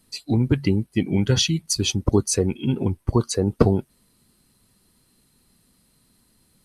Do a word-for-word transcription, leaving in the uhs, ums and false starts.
Sie unbedingt den Unterschied zwischen Prozenten und Prozentpunkten.